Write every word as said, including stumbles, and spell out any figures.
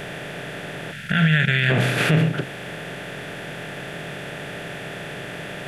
Ah, mira qué bien.